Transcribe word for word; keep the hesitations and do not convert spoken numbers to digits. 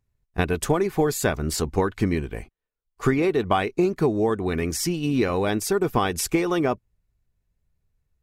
and a twenty-four seven support community. Created by Inc award-winning C E O and certified Scaling Up